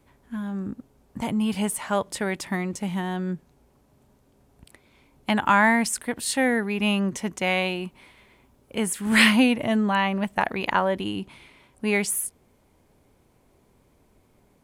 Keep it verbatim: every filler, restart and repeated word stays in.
um, that need his help to return to him. And our scripture reading today is right in line with that reality. We are